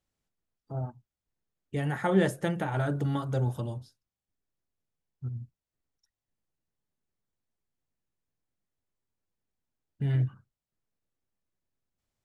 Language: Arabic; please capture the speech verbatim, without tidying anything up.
اه، يعني احاول استمتع على قد ما اقدر وخلاص. مم. مم.